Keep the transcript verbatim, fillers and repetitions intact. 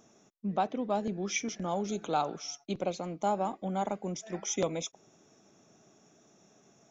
Va trobar dibuixos nous i claus, i presentava una reconstrucció més completa.